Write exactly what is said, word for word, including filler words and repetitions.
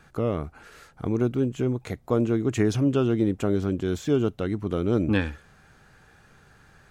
그러니까 아무래도 이제 뭐 객관적이고 제삼자적인 입장에서 이제 쓰여졌다기보다는 네.